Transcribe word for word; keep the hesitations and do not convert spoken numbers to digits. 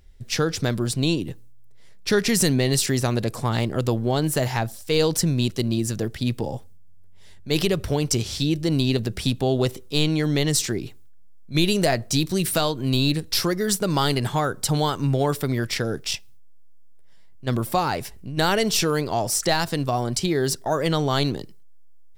church members need. Churches and ministries on the decline are the ones that have failed to meet the needs of their people. Make it a point to heed the need of the people within your ministry. Meeting that deeply felt need triggers the mind and heart to want more from your church. Number five, not ensuring all staff and volunteers are in alignment.